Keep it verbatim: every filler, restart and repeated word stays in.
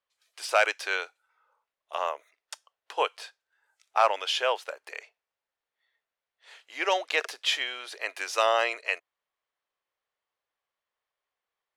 decided to um, put out on the shelves that day. You don't get to choose and design and